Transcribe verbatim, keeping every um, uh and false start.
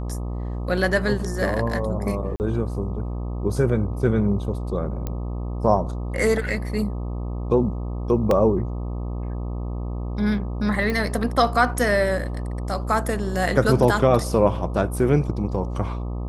ولا ديفلز ادفوكيت؟ اه ريجر صدري. وسيفن سيفن شفته يعني صعب. ايه رأيك فيه؟ طب طب قوي. امم هم حلوين قوي. طب انت توقعت توقعت ال- كانت البلوت متوقعة بتاعته؟ الصراحة، بتاعت سيفن كنت متوقعها.